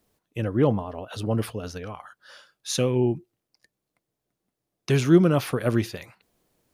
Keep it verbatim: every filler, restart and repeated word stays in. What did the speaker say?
in a real model, as wonderful as they are. So there's room enough for everything.